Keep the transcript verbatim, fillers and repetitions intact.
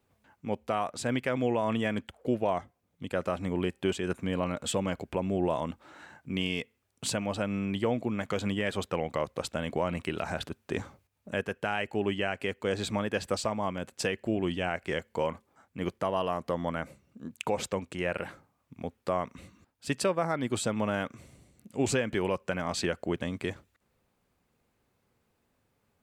Mutta se, mikä mulla on jäänyt kuva, mikä taas niin kuin liittyy siitä, että millainen somekupla mulla on, niin semmoisen jonkunnäköisen jeesustelun kautta sitä niin kuin ainakin lähestyttiin. Että tämä ei kuulu jääkiekkoon, ja siis mä oon itse sitä samaa mieltä, että se ei kuulu jääkiekkoon, niin kuin tavallaan tommonen koston kierre, mutta sitten se on vähän niin kuin semmoinen useampi ulotteinen asia kuitenkin.